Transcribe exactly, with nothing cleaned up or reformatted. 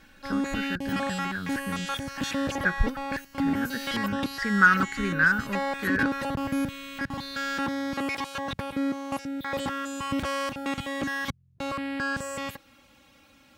Trots att en granskningsrapport kräver sin, sin man och kvinna och